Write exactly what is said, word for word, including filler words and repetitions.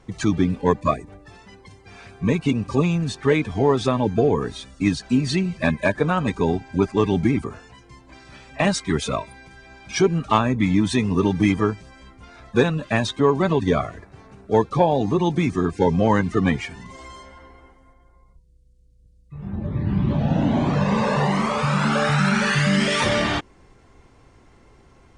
tubing or pipe. Making clean, straight horizontal bores is easy and economical with Little Beaver. Ask yourself, shouldn't I be using Little Beaver? Then ask your rental yard or call Little Beaver for more information.